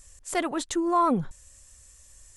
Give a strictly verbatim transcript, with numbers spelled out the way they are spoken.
said it was too long.